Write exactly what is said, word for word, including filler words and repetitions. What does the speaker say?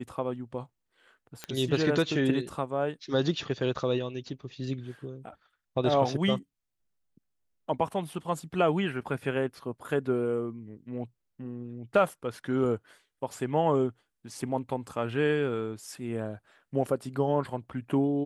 et travaille ou pas. Parce que Mais si parce j'ai que toi, l'aspect tu, télétravail, tu m'as dit que tu préférais travailler en équipe au physique, du coup. euh, ah, Par de ce alors principe-là. oui, en partant de ce principe-là, oui, je vais préférer être près de mon, mon- mon taf parce que euh, forcément, euh, c'est moins de temps de trajet, euh, c'est euh, moins fatigant, je rentre plus tôt,